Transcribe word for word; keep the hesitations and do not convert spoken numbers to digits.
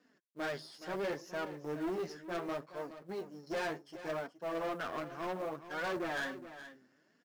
مکتب سمبولیسم و مکاتبی دیگر که طرفداران آنها معتقدند